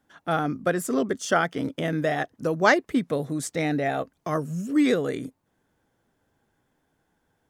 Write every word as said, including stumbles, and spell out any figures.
Um, but it's a little bit shocking in that the white people who stand out are really